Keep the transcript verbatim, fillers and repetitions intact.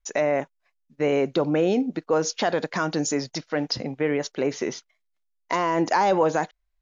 uh, the domain because chartered accountancy is different in various places. And I was actually